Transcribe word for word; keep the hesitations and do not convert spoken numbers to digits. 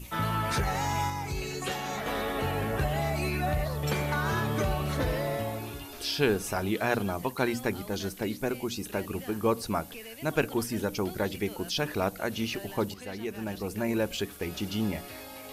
trzy. Sali Erna, wokalista, gitarzysta i perkusista grupy Godsmack. Na perkusji zaczął grać w wieku trzech lat, a dziś uchodzi za jednego z najlepszych w tej dziedzinie.